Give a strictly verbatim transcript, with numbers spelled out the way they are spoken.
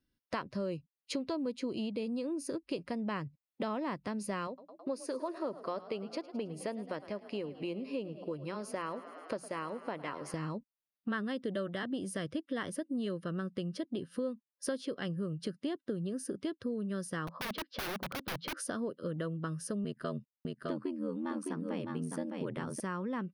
Tạm thời, chúng tôi mới chú ý đến những dữ kiện căn bản, đó là Tam giáo, một sự hỗn hợp có tính chất bình dân và theo kiểu biến hình của Nho giáo, Phật giáo và Đạo giáo, mà ngay từ đầu đã bị giải thích lại rất nhiều và mang tính chất địa phương, do chịu ảnh hưởng trực tiếp từ những sự tiếp thu Nho giáo không chắc chắn của các tổ chức xã hội ở đồng bằng sông Mekong. Từ khuynh hướng mang dáng vẻ bình dân của Đạo giáo làm